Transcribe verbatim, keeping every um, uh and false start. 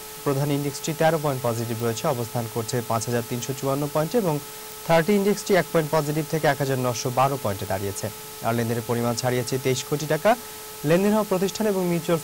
প্রধান ইনডেক্সটি তেরো point positive রয়েছে, অবস্থান করছে পাঁচ হাজার তিনশো চুয়ান্ন পয়েন্টে এবং থার্টি ইনডেক্সটি এক পয়েন্ট পজিটিভ থেকে এক হাজার নশো বারো পয়েন্টে দাঁড়িয়েছে। আর লেনদেনের পরিমাণ ছাড়িয়েছে তেইশ কোটি টাকা। লেনদেন হওয়া প্রতিষ্ঠান এবং মিউচুয়াল